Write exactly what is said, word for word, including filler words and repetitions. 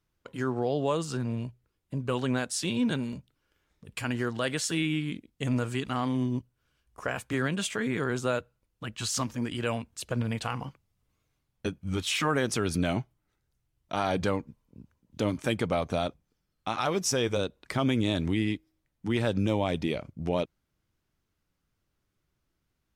what your role was in, in building that scene and kind of your legacy in the Vietnam craft beer industry? Or is that like just something that you don't spend any time on? The short answer is no. I don't don't think about that. I would say that coming in, we we had no idea what